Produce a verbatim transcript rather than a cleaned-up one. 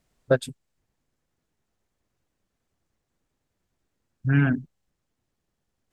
सच। हम्म।